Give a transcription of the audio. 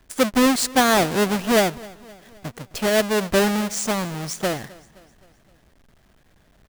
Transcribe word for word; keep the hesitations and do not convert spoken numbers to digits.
It's the blue sky overhead, but the terrible burning sun was there.